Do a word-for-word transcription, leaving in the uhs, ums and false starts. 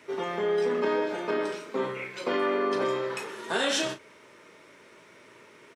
Un jour